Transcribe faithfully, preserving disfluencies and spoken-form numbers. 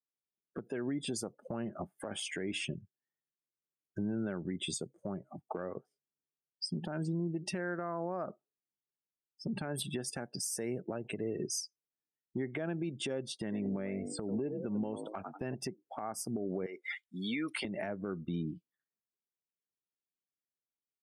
But there reaches a point of frustration, and then there reaches a point of growth. Sometimes you need to tear it all up. Sometimes you just have to say it like it is. You're going to be judged anyway, so live the most authentic possible way you can ever be.